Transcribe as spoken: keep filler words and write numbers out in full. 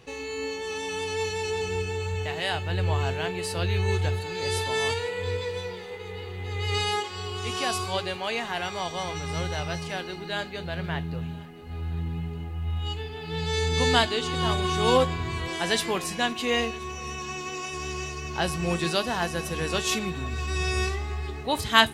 دهه اول محرم یه سالی بود رفتیم اصفهان. یکی از خادمای حرم آقا امام‌رضا رو دعوت کرده بودن بیان برای مداحی. گفت مداحیش که تموم شد ازش پرسیدم که از معجزات حضرت رضا چی میدونی؟ گفت هفت